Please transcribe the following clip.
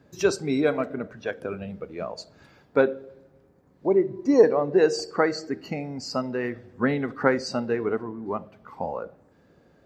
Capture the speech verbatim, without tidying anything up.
It's just me. I'm not going to project that on anybody else. But what it did on this Christ the King Sunday, Reign of Christ Sunday, whatever we want to call it,